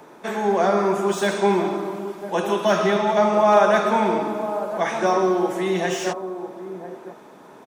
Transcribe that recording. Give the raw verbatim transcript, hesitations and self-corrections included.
وتزكوا أنفسكم وتطهروا أموالكم واحذروا فيها الشر.